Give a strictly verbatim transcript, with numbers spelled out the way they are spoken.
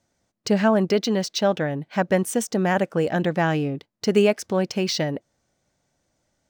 to how Indigenous children have been systematically undervalued, to the exploitation